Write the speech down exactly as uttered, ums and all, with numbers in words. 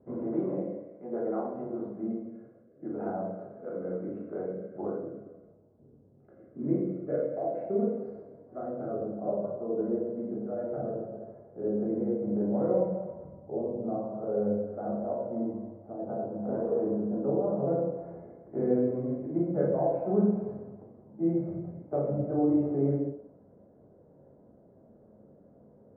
in die Mine, in der Finanzindustrie überhaupt ermöglicht äh, wurden. Mit der Absturz zweitausendacht oder jetzt wieder zweitausendzehn eben dem Euro und nach äh, Klaus Sacki zweitausenddreizehn durch den Dollar, oder? Ähm, mit der Absturz ist das historisch sehr